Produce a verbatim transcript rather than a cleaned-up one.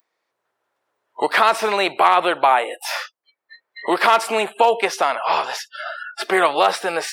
We're constantly bothered by it. We're constantly focused on, oh, this spirit of lust and this